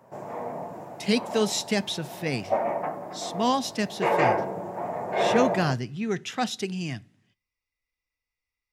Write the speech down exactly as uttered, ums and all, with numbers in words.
Take those steps of faith, small steps of faith. Show God that you are trusting Him.